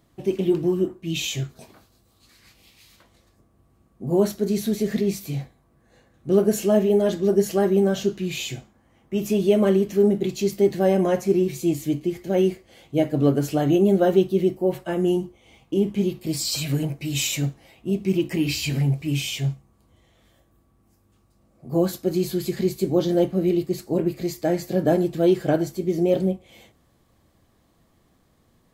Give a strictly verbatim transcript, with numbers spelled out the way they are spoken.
любую пищу. Господи Иисусе Христе, благослови наш, благослови нашу пищу. Питие молитвами пречистой Твоя Матери и всей святых Твоих, яко благословенен во веки веков. Аминь. И перекрещиваем пищу, и перекрещиваем пищу. Господи Иисусе Христе, Боже, най по великой скорби Христа и страданий Твоих, радости безмерной,